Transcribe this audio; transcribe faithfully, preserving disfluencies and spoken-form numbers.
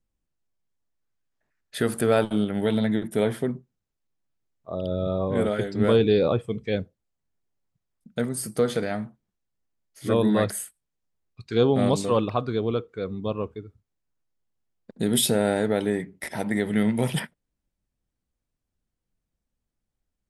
شفت بقى الموبايل اللي انا جبته الايفون؟ ايه آه رايك جبت بقى؟ موبايلي ايفون كام؟ ايفون ستاشر يا عم. لا ستاشر برو والله. ماكس. كنت جايبه من اه مصر والله. ولا حد جايبه لك من بره كده؟ يا باشا عيب عليك، حد جابه لي من بره.